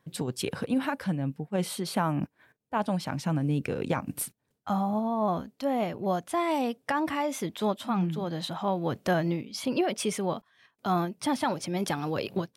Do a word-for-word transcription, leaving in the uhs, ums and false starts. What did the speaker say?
做结合，因为它可能不会是像大众想象的那个样子。哦，对，我在刚开始做创作的时候，嗯、我的女性，因为其实我，嗯、呃，像像我前面讲了，我我